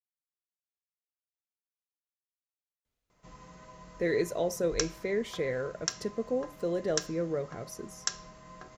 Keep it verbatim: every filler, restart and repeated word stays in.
There is also a fair share of typical Philadelphia rowhouses.